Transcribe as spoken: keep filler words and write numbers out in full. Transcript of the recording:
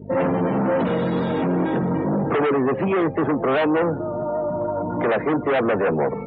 Como les decía, este es un programa que la gente habla de amor.